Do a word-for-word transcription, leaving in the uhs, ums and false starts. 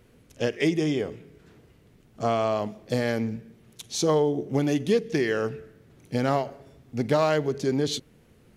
at eight A M Um, and so when they get there, and I'll, the guy with the initial